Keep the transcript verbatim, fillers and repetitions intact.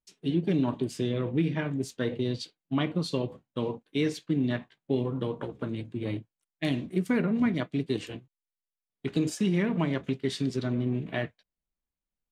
You can notice here we have this package Microsoft.A S P dot net core dot open A P I. And if I run my application, you can see here my application is running at